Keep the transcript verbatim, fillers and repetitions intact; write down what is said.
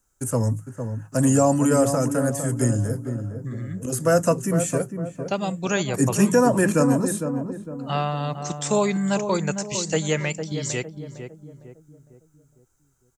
Tamam. Hani yağmur yağarsa alternatifi belli. Hı hı. Burası bayağı tatlıymış ya. Tamam, burayı yapalım. Etkinlikte ne yapmayı planlıyorsunuz? Aa, kutu oyunları oynatıp işte yemek yiyecek.